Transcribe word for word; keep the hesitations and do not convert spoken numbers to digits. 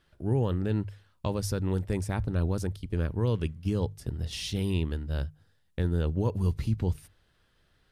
rule. And then all of a sudden when things happened, I wasn't keeping that rule, the guilt and the shame and the, and the, what will people th-